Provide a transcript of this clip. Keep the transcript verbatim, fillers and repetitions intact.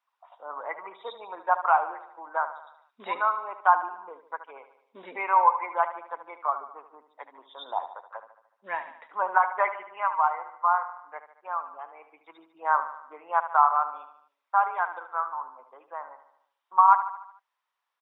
Admission ਨਹੀਂ ਮਿਲਦਾ private ਸਕੂਲਾਂ 'ਚ, ਉਹਨਾਂ ਨੂੰ ਇਹ ਤਾਲੀਮ ਮਿਲ ਸਕੇ, ਫਿਰ ਉਹ ਅੱਗੇ ਜਾ ਕੇ ਚੰਗੇ ਕਾਲਜਾਂ ਵਿੱਚ ਐਡਮਿਸ਼ਨ ਲੈ ਸਕਣ। ਮੈਨੂੰ ਲੱਗਦਾ ਜਿੰਨੀਆਂ ਵਾਇਰਸ ਬਾਹਰ ਲਟਕੀਆਂ ਹੋਈਆਂ ਨੇ, ਬਿਜਲੀ ਦੀਆਂ ਜਿਹੜੀਆਂ ਤਾਰਾਂ ਨੇ, ਸਾਰੀਆਂ ਅੰਡਰਗਰਾਊਂਡ ਹੋਣੀਆਂ ਚਾਹੀਦੀਆਂ ਨੇ। ਸਮਾਰਟ